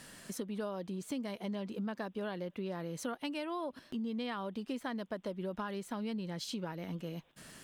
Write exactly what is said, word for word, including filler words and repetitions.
ဆိုပြီးတော့ဒီစင်ကိုင် N L D အမတ်ကပြောတာလည်းတွေ့ရတယ်ဆိုတော့အန်ကယ်တို့ဒီနေ့နဲ့ရောဒီကိစ္စနဲ့ပတ်သက်ပြီးတော့ဘာတွေဆောင်ရွက်နေတာရှိပါလဲအန်ကယ်